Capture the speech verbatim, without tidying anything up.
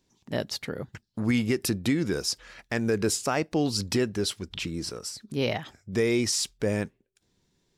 That's true. We get to do this. And the disciples did this with Jesus. Yeah. They spent